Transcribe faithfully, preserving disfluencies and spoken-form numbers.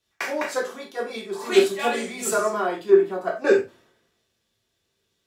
Fortsätt skicka videos till oss så kan vi visa de här kul karaktärer. Nu!